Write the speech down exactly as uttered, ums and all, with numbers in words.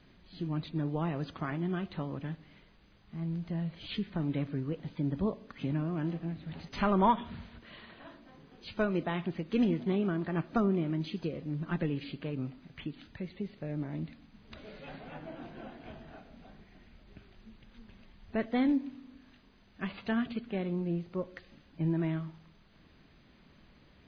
She wanted to know why I was crying, and I told her. And uh, she phoned every witness in the book, you know, and uh, to tell them off. She phoned me back and said, give me his name, I'm going to phone him. And she did, and I believe she gave him a piece, piece of her mind. But then I started getting these books in the mail.